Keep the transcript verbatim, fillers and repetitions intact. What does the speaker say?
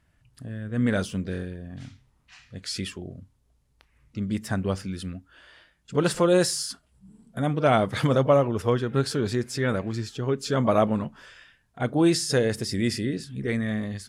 Ε, δεν μοιράζονται εξίσου την πίτσα του αθλητισμού. Και πολλές φορές, ένα από τα πράγματα που παρακολουθώ και πρέπει να ξέρεις έτσι για να τα ακούσεις και έχω έτσι ένα παράπονο, ακούεις ε, στις ειδήσεις, είτε είναι